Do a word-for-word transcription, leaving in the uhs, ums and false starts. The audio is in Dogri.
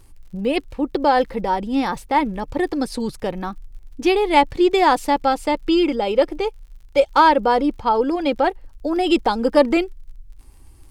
में फुटबाल खडारियें आस्तै नफरत मसूस करनां जेह्ड़े रेफरी दे आस्सै पास्सै भीड़ लाई रखदे ते हर बारी फाउल होने पर उ'नें गी तंग करदे न।